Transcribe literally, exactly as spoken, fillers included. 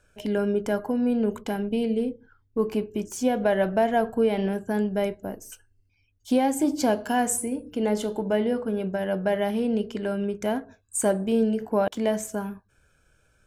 kilomita kumi nukta mbili ukipitia barabara kuu ya Northern Bypass. Kiasi cha kasi kinachokubaliwa kwenye barabara hii ni kilomita sabini kwa kila saa.